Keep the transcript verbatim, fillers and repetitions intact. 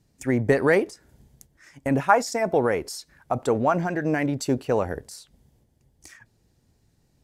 three bit rate, and high sample rates up to one hundred ninety-two kilohertz.